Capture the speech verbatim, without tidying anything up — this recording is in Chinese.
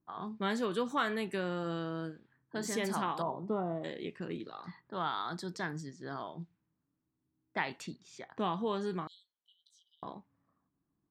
啊，没关系，我就换那个鹤仙草冻，对，也可以啦。对啊，就暂时之后代替一下。对啊，或者是马哦，